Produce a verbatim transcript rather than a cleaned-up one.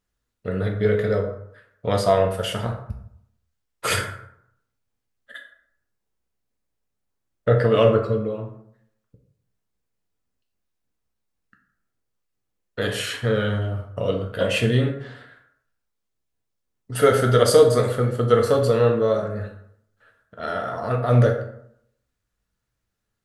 لأنها كبيرة كده وواسعة ومفشحة. كوكب الأرض كله. ماشي، آه، هقول لك عشرين. في في دراسات ز- في في دراسات زمان بقى يعني. آه، عن- عندك